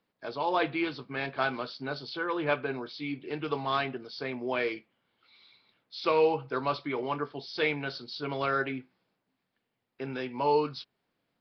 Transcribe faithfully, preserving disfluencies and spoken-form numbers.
as all ideas of mankind must necessarily have been received into the mind in the same way, so there must be a wonderful sameness and similarity in the modes